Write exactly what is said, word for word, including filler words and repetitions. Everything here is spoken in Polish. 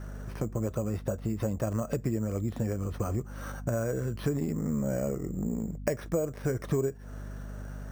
w Powiatowej Stacji Sanitarno-Epidemiologicznej we Wrocławiu, czyli ekspert, który